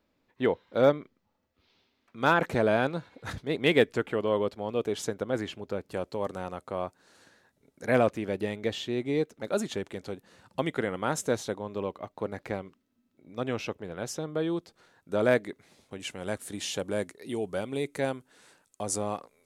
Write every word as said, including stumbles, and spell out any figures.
Jó. Um, Márkelen még, még egy tök jó dolgot mondott, és szerintem ez is mutatja a tornának a relatíve gyengességét, meg az is egyébként, hogy amikor én a Mastersre gondolok, akkor nekem nagyon sok minden eszembe jut, de a leg, hogy is mondjam, a legfrissebb, legjobb emlékem az a